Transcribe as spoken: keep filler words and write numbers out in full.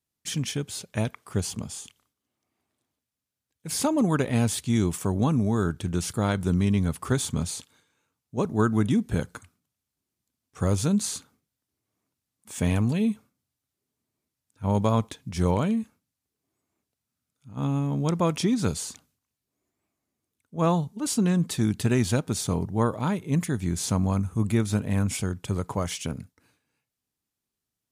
Relationships at Christmas. If someone were to ask you for one word to describe the meaning of Christmas, what word would you pick? Presents? Family? How about joy? Uh, what about Jesus? Well, listen in to today's episode where I interview someone who gives an answer to the question.